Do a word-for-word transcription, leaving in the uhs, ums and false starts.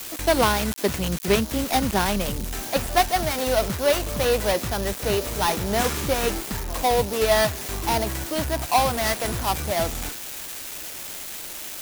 the lines between drinking and dining. Expect a menu of great favorites from the States like milkshakes, cold beer, and exclusive all-American cocktails.